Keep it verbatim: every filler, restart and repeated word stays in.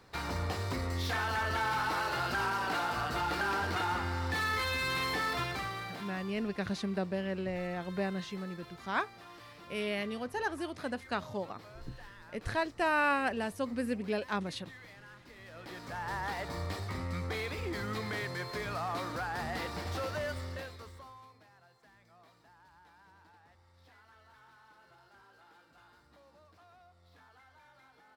מעניין וככה שמדבר אל הרבה אנשים, אני בטוחה. אני רוצה להחזיר אותך דווקא אחורה. התחלת לעסוק בזה בגלל אבא שלך.